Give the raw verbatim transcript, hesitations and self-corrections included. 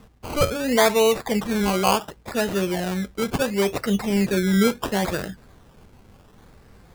Certain levels contain a locked treasure room, each of which contains a unique treasure.